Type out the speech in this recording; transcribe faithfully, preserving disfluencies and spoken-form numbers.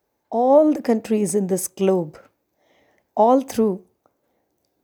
all the countries in this globe, all through